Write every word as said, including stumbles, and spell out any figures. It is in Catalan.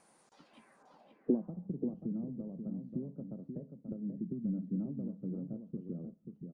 La part proporcional de la pensió que percep de l'Institut Nacional de la Seguretat Social.